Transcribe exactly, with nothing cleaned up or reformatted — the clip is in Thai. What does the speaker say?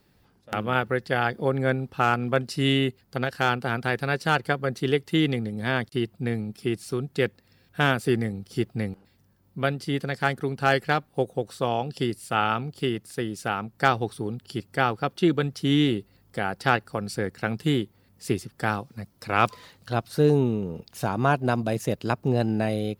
สามารถบริจาคโอนเงินผ่านบัญชีธนาคารทหารไทยธนชาติครับบัญชีเลขที่ หนึ่ง หนึ่ง ห้า หนึ่ง ศูนย์ เจ็ด ห้า สี่ หนึ่ง หนึ่ง บัญชีธนาคารกรุงไทยครับ หก หก สอง สาม สี่ สาม เก้า หก ศูนย์ เก้า ครับชื่อบัญชีกาชาติคอนเสิร์ตครั้งที่สี่สิบเก้านะครับครับซึ่งสามารถนำใบเสร็จรับเงินใน